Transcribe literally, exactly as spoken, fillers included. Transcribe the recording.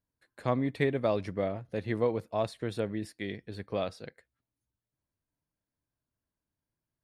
Commutative algebra, that he wrote with Oskar Zariski, is a classic.